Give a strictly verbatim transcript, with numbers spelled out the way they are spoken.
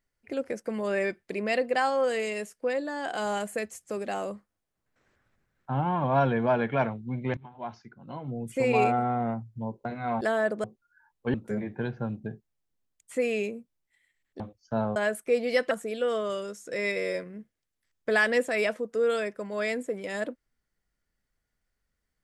Creo que es como de primer grado de escuela a sexto grado. Ah, vale, vale, claro, un inglés más básico, ¿no? Mucho Sí, más, no tan la verdad. avanzado. Oye, qué interesante. Sí, Avanzado. la verdad es que yo ya tengo así los em, planes ahí a futuro de cómo voy a enseñar.